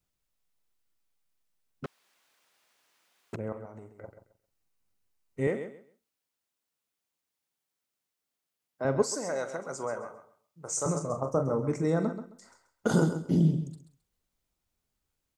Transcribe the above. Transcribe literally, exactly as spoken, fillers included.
الله ينور عليك. ايه؟ آه، بص هي فاهم اذواق بقى. بس انا صراحه لو جيت لي انا